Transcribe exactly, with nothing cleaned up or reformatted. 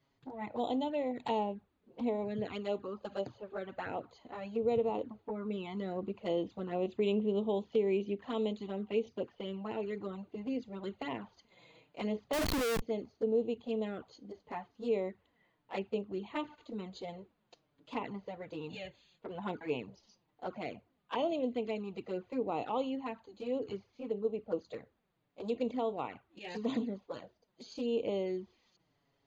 All right. Well, another uh, heroine that I know both of us have read about. Uh, you read about it before me, I know, because when I was reading through the whole series, you commented on Facebook saying, wow, you're going through these really fast. And especially since the movie came out this past year, I think we have to mention Katniss Everdeen yes. from the Hunger Games. Okay. I don't even think I need to go through why. All you have to do is see the movie poster, and you can tell why yeah. she's on this list. She is